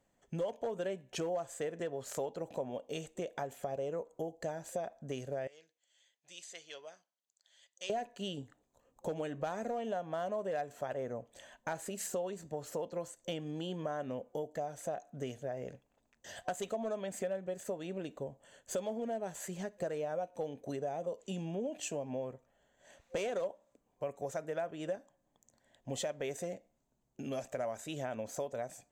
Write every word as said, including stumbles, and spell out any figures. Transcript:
¿No podré yo hacer de vosotros como este alfarero, oh casa de Israel? Dice Jehová. He aquí, como el barro en la mano del alfarero, así sois vosotros en mi mano, oh casa de Israel. Así como lo menciona el verso bíblico, somos una vasija creada con cuidado y mucho amor. Pero, por cosas de la vida, muchas veces nuestra vasija, nosotras,